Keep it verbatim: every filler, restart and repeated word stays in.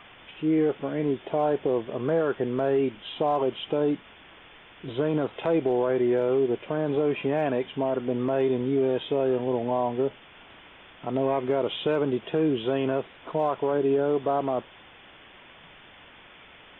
here for any type of American-made solid-state Zenith table radio. The Transoceanics might have been made in U S A a little longer. I know I've got a seventy-two Zenith clock radio by my